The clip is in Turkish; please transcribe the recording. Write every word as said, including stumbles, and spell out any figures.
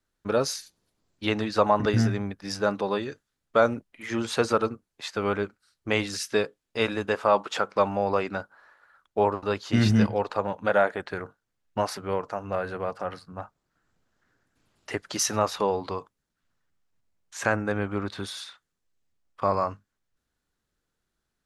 biraz. Yeni bir Hı zamanda hı. izlediğim bir diziden dolayı. Ben Jules Caesar'ın işte böyle mecliste elli defa bıçaklanma olayını, oradaki Hı işte hı. ortamı merak ediyorum. Nasıl bir ortamda acaba tarzında. Tepkisi nasıl oldu? Sen de mi Brutus falan.